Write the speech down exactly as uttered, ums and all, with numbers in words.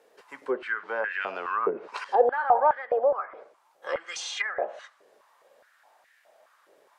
You put your badge on the run. I'm not a run anymore. I'm the sheriff.